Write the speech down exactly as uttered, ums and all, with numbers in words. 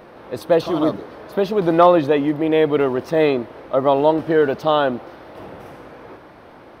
especially kind with of. especially with the knowledge that you've been able to retain over a long period of time.